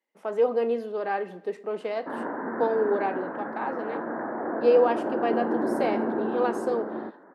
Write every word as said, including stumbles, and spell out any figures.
fazer, organiza os horários dos teus projetos com o horário da tua casa, né? E aí eu acho que vai dar tudo certo. Em relação